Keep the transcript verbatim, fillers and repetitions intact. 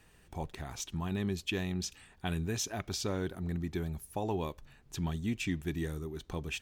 podcast. My name is James, and in this episode I'm going to be doing a follow-up to my YouTube video that was published